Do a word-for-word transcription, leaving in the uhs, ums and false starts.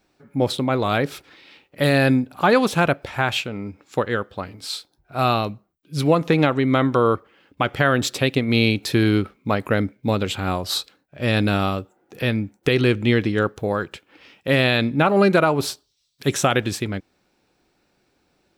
most of my life. And I always had a passion for airplanes. Uh, there's one thing I remember my parents taking me to my grandmother's house, and uh, and they lived near the airport. And not only that I was excited to see my